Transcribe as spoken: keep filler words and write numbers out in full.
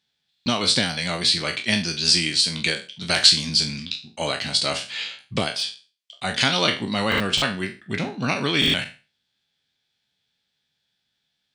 notwithstanding, obviously, like end the disease and get the vaccines and all that kind of stuff. But I kind of like, with my wife and I were talking, we, we don't, we're not really,